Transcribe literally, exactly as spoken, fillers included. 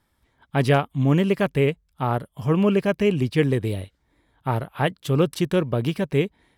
ᱟᱡᱟᱜ ᱢᱚᱱᱮ ᱞᱮᱠᱟᱛᱮ ᱟᱨ ᱦᱚᱲᱢᱚ ᱞᱮᱠᱟᱛᱮ ᱞᱤᱪᱟᱹᱲ ᱞᱮᱫᱮᱭᱟᱭ ᱟᱨ ᱟᱡ ᱪᱚᱞᱚᱛ ᱪᱤᱛᱟᱹᱨ ᱵᱟᱹᱜᱤ ᱠᱟᱛᱮ